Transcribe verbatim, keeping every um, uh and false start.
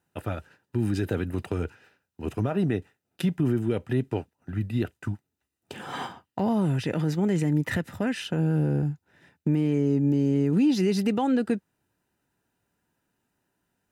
Enfin, vous, vous êtes avec votre, votre mari, mais qui pouvez-vous appeler pour lui dire tout ? Oh, j'ai heureusement des amis très proches. Euh, mais, mais oui, j'ai, j'ai des bandes de copines.